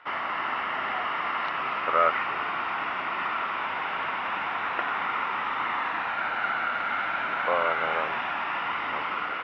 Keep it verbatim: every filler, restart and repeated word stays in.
Страшно. Панорам.